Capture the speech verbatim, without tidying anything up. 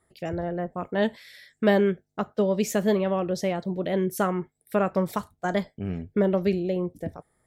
vänner eller partner. Men att då vissa tidningar valde att säga att hon bodde ensam för att de fattade. Mm. Men de ville inte fatta.